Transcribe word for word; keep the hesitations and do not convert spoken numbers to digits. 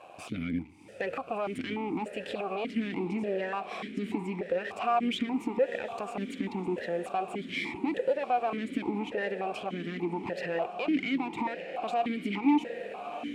Frage. Dann gucken wir uns an, was die Kilometer in diesem Jahr so für Sie gebracht haben. Schauen zurück auf das Jahr zwanzig dreiundzwanzig mit Oberbürgermeister Uwe Schneidewind hier bei Radio Wuppertal im Elbertal. Herr Schneidewind, Sie haben ja